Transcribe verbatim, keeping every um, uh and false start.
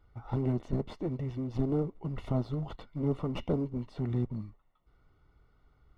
handelt selbst in diesem Sinne und versucht, nur von Spenden zu leben.